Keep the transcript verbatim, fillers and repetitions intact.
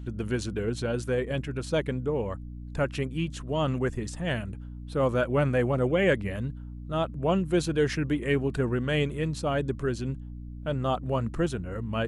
the visitors as they entered a second door, touching each one with his hand, so that when they went away again, not one visitor should be able to remain inside the prison, and not one prisoner might